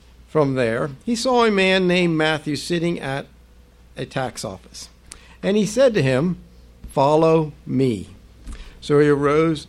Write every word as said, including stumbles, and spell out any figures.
from there, he saw a man named Matthew sitting at a tax office. And he said to him, "Follow me." So he arose